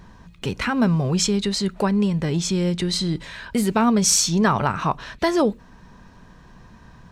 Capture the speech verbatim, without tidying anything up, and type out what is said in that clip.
给他们某一些就是观念的一些就是一直帮他们洗脑啦哈，但是我